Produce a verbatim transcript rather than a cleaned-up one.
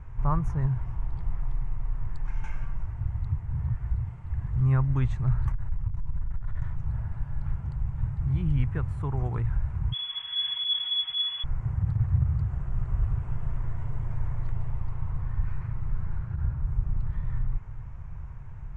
станции. Необычно. Египет суровый.